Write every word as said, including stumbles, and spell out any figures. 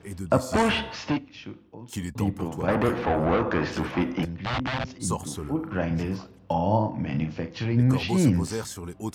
et de décision qu'il est temps pour toi de sorceler. Les corbeaux se posèrent sur les hautes